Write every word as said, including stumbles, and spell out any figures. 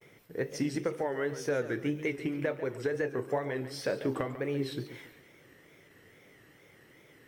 It's Easy Performance. Uh, they, they teamed up with Z Z Performance, uh, two companies.